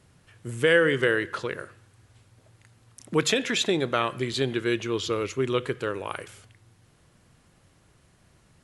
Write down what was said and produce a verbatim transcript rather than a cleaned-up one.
Very, very clear. What's interesting about these individuals, though, as we look at their life,